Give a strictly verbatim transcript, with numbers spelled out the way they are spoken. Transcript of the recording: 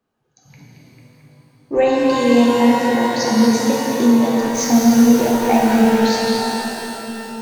Reindeer antelopes are listed in the taxonomy of animals.